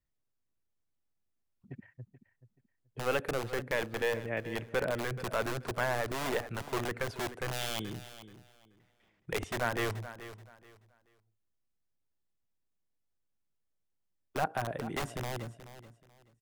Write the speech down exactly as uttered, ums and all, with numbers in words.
بالك انا بشجع البلاد، يعني الفرقة اللي انتوا اتعادلتوا معاها دي احنا كل كاس والتاني دايسين عليهم. لا، الاي سي ميلان.